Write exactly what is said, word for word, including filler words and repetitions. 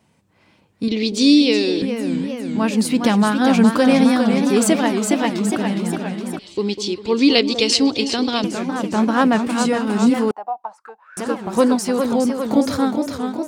Il lui dit euh, « Moi, je ne suis qu'un marin, je ne connais rien. » Et c'est vrai, c'est vrai qu'il ne connaît rien au métier. Pour lui, l'abdication est un drame. C'est un drame à plusieurs niveaux. D'abord parce que renoncer au trône, contraint, contraint.